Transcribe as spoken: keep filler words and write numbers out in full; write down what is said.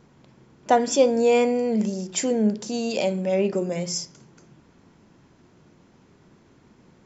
Tham Sien Yen Lee Choon Kee and Mary Gomes